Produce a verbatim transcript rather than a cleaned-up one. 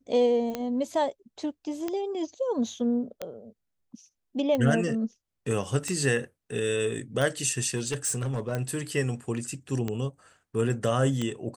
Ee, mesela Türk dizilerini izliyor musun? Ee, Yani Bilemiyorum. e, Hatice, e, belki şaşıracaksın ama ben Türkiye'nin politik durumunu böyle daha iyi, o